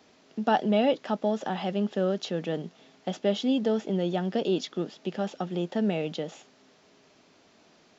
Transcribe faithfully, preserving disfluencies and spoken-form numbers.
but married couples are having fewer children, especially those in the younger age groups because of later marriages.